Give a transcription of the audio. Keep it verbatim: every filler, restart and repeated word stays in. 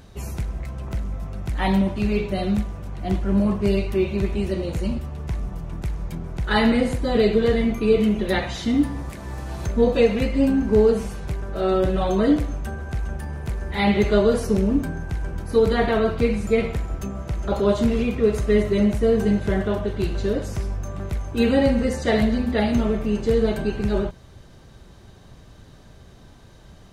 and motivate them and promote their creativity is amazing. I miss the regular and peer interaction. Hope everything goes uh, normal and recovers soon so that our kids get opportunity to express themselves in front of the teachers. Even in this challenging time, our teachers are keeping our